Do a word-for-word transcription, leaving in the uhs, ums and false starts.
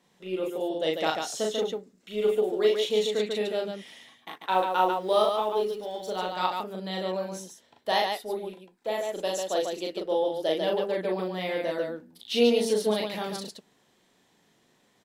beautiful. They've got such a beautiful, rich history to them. I, I love all these bulbs that I got from the Netherlands. That's where you, that's the best place to get the bulbs. They know what they're doing there. They're geniuses when it comes to